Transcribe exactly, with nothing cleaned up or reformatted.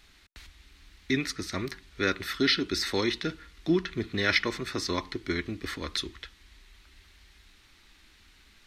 Insgesamt werden frische bis feuchte, gut mit Nährstoffen versorgte Böden bevorzugt.